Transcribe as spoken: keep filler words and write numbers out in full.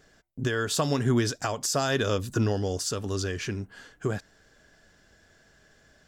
They're someone who is outside of the normal civilization, who has